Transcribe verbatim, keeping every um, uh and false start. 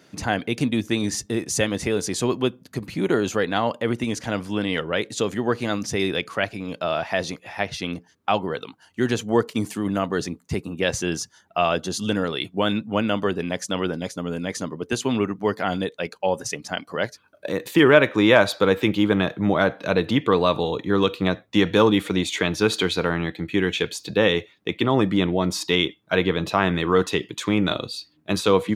time, it can do things simultaneously. So with computers right now, everything is kind of linear, right? So if you're working on, say, like cracking a hashing, hashing algorithm, you're just working through numbers and taking guesses uh, just linearly. One one number, the next number, the next number, the next number. But this one would work on it like all at the same time, correct? Theoretically, yes. But I think even at, more at, at a deeper level, you're looking at the ability for these transistors that are in your computer chips today. They can only be in one state at a given time. They rotate between those. And so if you